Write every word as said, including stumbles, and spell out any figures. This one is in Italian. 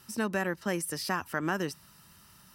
There's no better place to shop for Mother's